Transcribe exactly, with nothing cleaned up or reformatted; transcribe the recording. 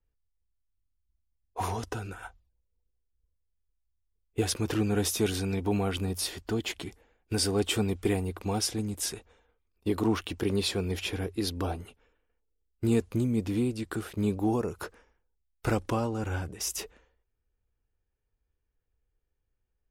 Вот она. Я смотрю на растерзанные бумажные цветочки, на золоченый пряник масленицы, игрушки, принесенные вчера из бани. Нет ни медведиков, ни горок. Пропала радость.